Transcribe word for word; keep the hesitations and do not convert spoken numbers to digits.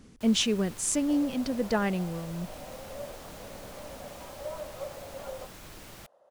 and she went singing into the dining room.